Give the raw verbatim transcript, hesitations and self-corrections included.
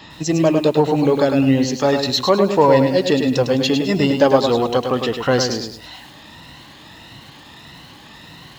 In Malutapofung Local Municipality is calling for an urgent intervention in the Intabazo water project crisis.